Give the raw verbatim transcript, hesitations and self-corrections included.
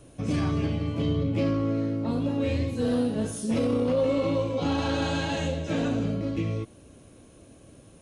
On the wings of a snow white dove.